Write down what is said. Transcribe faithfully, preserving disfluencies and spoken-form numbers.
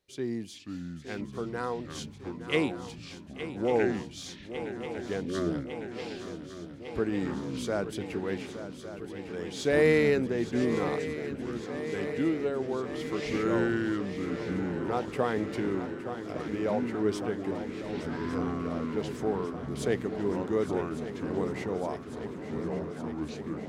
seas and pronounced eight woes against them. Pretty sad situation. They say and they do not. They do their works for show. Not trying to uh, be altruistic and, and uh, just for the sake of doing good, they want to show off.